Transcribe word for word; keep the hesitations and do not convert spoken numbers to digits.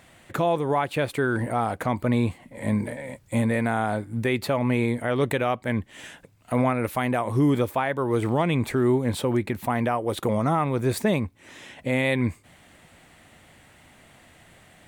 call the Rochester uh, company, and and then uh, they tell me, I look it up, and I wanted to find out who the fiber was running through, and so we could find out what's going on with this thing. And